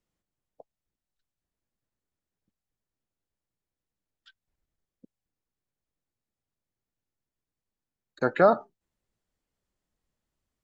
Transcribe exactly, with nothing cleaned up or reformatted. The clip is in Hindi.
Caca?